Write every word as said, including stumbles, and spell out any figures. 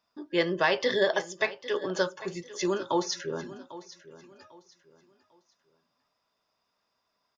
werden weitere Aspekte unserer Position ausführen.